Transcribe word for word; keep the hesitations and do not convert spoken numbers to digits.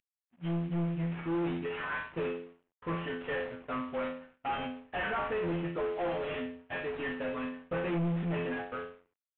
you, you, you truly have to push your chest at some point. Um, and I'm not saying they should go all in at this year's deadline, but they need to make an effort.